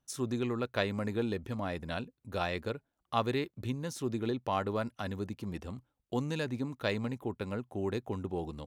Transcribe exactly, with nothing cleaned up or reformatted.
ശ്രുതികളുള്ള കൈമണികൾ ലഭ്യമായതിനാൽ ഗായകർ അവരെ ഭിന്നശ്രുതികളിൽ പാടുവാൻ അനുവദിക്കുംവിധം ഒന്നിലധികം കൈമണിക്കൂട്ടങ്ങൾ കൂടെ കൊണ്ടുപോകുന്നു.